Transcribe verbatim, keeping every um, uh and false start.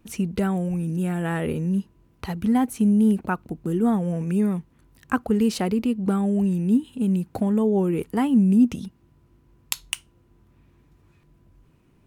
láti dá ohun ìní ara rẹ̀ ní tàbí láti ní ìpapọ̀ pẹ̀lú àwọn mìíràn. A kò lè ṣàdédé gba ohun ìní ẹnìkan lọ́wọ́ rẹ̀ láì nídìí.